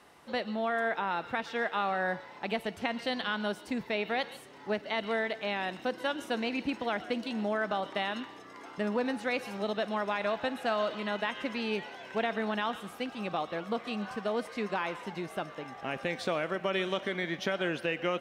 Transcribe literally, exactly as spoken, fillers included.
A bit more uh, pressure, our, I guess, attention on those two favorites with Edward and Footsum. So maybe people are thinking more about them. The women's race is a little bit more wide open. So, you know, that could be what everyone else is thinking about. They're looking to those two guys to do something. I think so. Everybody looking at each other as they go